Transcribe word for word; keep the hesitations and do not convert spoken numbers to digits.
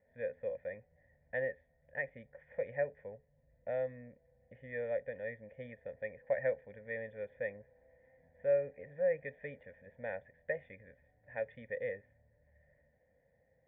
that sort of thing, and it's actually pretty helpful. Um, if you like don't know using keys or something, it's quite helpful to veer into those things. So it's a very good feature for this mouse, especially because it's how cheap it is.